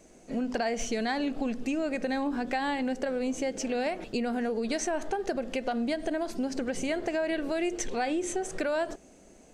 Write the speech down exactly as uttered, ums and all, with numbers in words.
Un tradicional cultivo que tenemos acá en nuestra provincia de Chiloé y nos enorgullece bastante porque también tenemos nuestro presidente Gabriel Boric, raíces croatas.